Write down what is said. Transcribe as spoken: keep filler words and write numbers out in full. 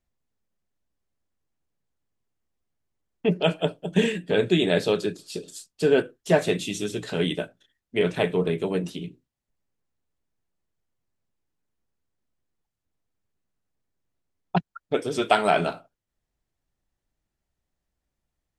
可能对你来说这这这个价钱其实是可以的，没有太多的一个问题。这是当然了。